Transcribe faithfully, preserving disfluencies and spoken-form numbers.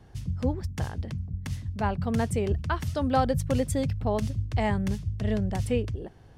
hotad. Välkomna till Aftonbladets politikpodd En runda till.